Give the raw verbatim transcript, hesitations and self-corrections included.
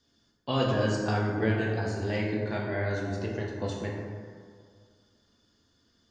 Others are rebranded as Leica cameras with different cosmetics.